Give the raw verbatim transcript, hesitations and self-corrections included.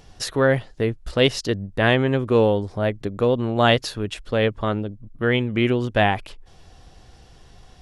Square, they placed a diamond of gold, like the golden lights which play upon the green beetle's back.